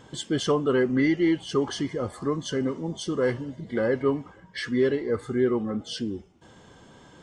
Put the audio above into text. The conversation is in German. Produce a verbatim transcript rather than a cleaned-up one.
Insbesondere Mehdi zog sich aufgrund seiner unzureichenden Kleidung schwere Erfrierungen zu.